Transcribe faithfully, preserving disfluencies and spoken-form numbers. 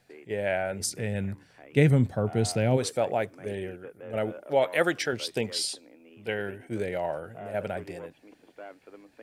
Yeah, and s and gave 'em purpose. They always felt like they're when I well, every church thinks they're who they are, and they have an identity.